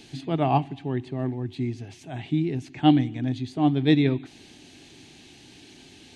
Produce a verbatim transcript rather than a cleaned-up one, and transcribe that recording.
Just what an offertory to our Lord Jesus. Uh, he is coming. And as you saw in the video,